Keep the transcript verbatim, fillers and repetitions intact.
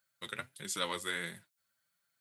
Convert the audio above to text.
¿no creo? Es la voz de,